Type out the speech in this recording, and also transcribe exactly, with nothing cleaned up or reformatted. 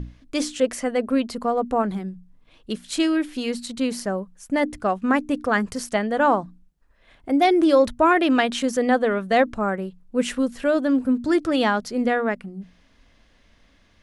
Districts had agreed to call upon him. If Chu refused to do so, Snetkov might decline to stand at all. And then the old party might choose another of their party, which would throw them completely out in their reckoning.